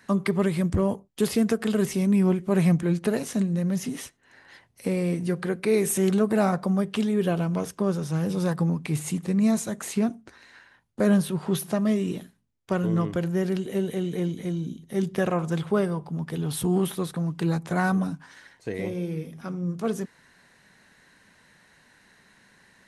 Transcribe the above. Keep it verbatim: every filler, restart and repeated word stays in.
Aunque, por ejemplo, yo siento que el Resident Evil, por ejemplo, el tres el Nemesis, eh, yo creo que se lograba como equilibrar ambas cosas, ¿sabes? O sea, como que sí tenías acción, pero en su justa medida, para no Mm, perder el, el, el, el, el- el terror del juego, como que los sustos, como que la trama. sí. eh, a mí me parece